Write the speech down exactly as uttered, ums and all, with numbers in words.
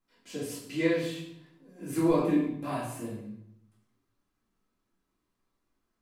przez pierś złotym pasem.